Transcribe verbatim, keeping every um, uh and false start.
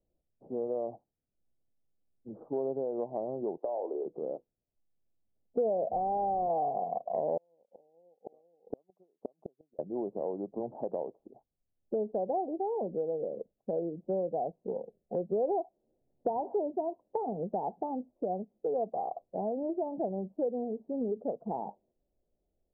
觉得你说的这个好像有道理，对。对啊，哦哦哦，咱们可以咱们可以研究一下，我觉得不用太着急。对，小道理方我觉得也可以之后再说。我觉得咱可以先放一下，放前四个宝，然后医生肯定确定是心理可开。